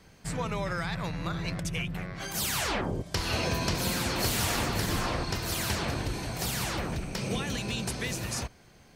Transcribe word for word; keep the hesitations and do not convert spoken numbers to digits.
That's one order I don't mind taking. Wiley means business.